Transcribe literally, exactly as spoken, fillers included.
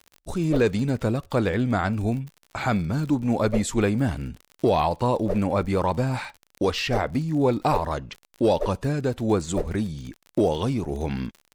شيوخه الذين تلقى العلم عنهم حماد بن أبي سليمان وعطاء بن أبي رباح والشعبي والأعرج وقتادة والزهري وغيرهم.